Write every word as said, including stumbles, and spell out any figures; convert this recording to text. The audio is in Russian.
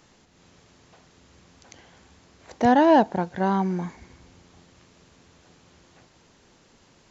вторая программа